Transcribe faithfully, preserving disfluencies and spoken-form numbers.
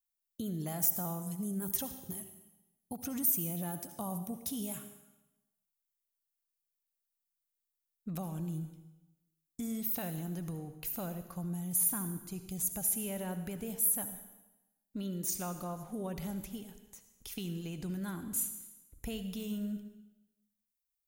Inläst av Nina Trottner och producerad av Bokea. Varning. I följande bok förekommer samtyckesbaserad B D S M med inslag av hårdhänthet, kvinnlig dominans, pegging,